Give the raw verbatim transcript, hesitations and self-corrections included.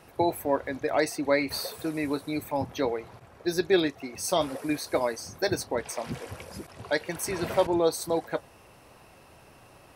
Beaufort and the icy waves fill me with newfound joy. Visibility, sun and blue skies, that is quite something. I can see the fabulous snow-capped